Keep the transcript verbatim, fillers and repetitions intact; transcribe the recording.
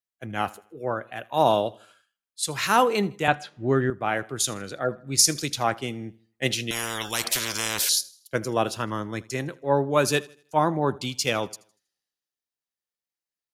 enough or at all. So how in depth were your buyer personas? Are we simply talking engineer, like to do this, spends a lot of time on LinkedIn, or was it far more detailed?